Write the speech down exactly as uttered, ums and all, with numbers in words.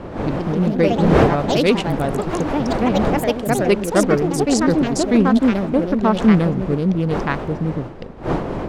Great observation by the thick rubber in which skirted the stream. No precaution known for an Indian attack was neglected.